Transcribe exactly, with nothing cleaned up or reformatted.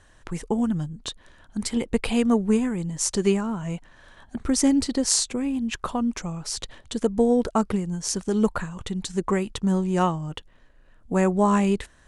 with ornament until it became a weariness to the eye, and presented a strange contrast to the bald ugliness of the lookout into the great mill yard, where wide,